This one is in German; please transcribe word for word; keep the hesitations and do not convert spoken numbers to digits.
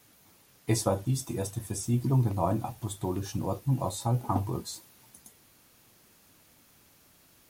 Es war dies die erste Versiegelung der neuen Apostolischen Ordnung außerhalb Hamburgs.